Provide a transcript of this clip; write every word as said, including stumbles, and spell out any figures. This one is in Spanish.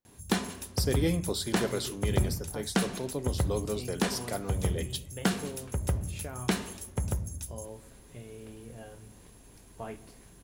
Sería imposible resumir en este texto todos los logros del Lescano en el Elche.